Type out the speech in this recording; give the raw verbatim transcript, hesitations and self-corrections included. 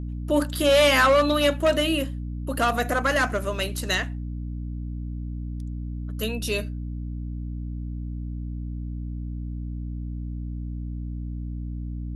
Porque ela não ia poder ir. Porque ela vai trabalhar, provavelmente, né? Entendi.